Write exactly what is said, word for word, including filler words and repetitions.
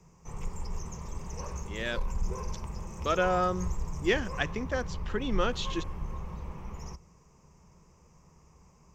Yeah. But, um, yeah, I think that's pretty much just